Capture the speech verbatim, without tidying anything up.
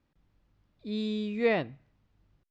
医院